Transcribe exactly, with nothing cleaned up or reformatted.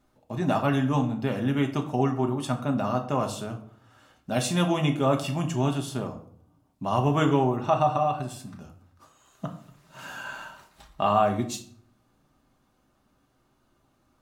어디 나갈 일도 없는데 엘리베이터 거울 보려고 잠깐 나갔다 왔어요. 날씬해 보이니까 기분 좋아졌어요. 마법의 거울 하하하 하셨습니다. 아 이거 지...